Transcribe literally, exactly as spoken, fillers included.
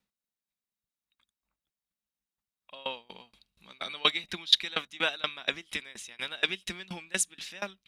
اه، ما انا أنا واجهت مشكلة في دي بقى لما قابلت ناس، يعني انا قابلت منهم ناس بالفعل